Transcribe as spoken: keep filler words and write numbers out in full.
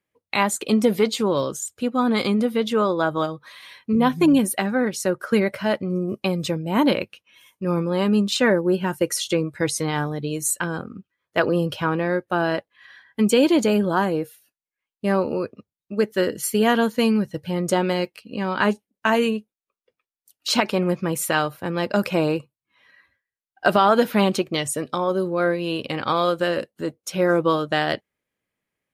ask individuals, people on an individual level, nothing mm-hmm. is ever so clear cut and, and dramatic normally. I mean, sure, we have extreme personalities um, that we encounter, but in day-to-day life, you know, w- with the Seattle thing, with the pandemic, you know, I, I check in with myself. I'm like, okay, of all the franticness and all the worry and all the, the terrible that